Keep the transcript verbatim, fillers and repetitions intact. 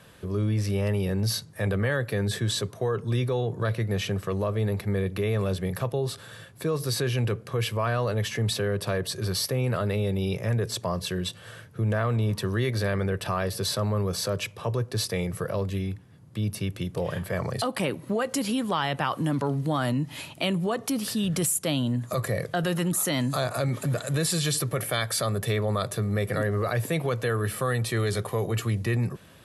Louisianians and Americans who support legal recognition for loving and committed gay and lesbian couples, Phil's decision to push vile and extreme stereotypes is a stain on A and E and its sponsors, who now need to re-examine their ties to someone with such public disdain for L G B T people and families. Okay, what did he lie about, number one, and what did he disdain? Okay, other than sin. I, I'm, this is just to put facts on the table, not to make an argument. But I think what they're referring to is a quote which we didn't